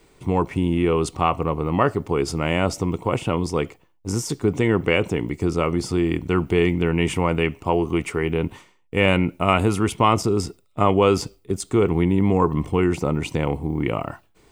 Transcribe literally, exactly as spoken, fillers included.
more P E Os popping up in the marketplace. And I asked them the question, I was like, is this a good thing or a bad thing? Because obviously they're big, they're nationwide, they publicly trade in. And uh, his response is, uh, was, it's good. We need more employers to understand who we are.